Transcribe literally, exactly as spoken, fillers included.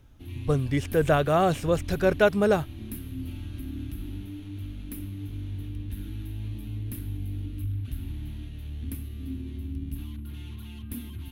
बंदिस्त जागा अस्वस्थ करतात मला.